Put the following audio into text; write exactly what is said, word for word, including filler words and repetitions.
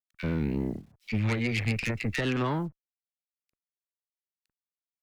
Euh, je voyais que je m'éclatais tellement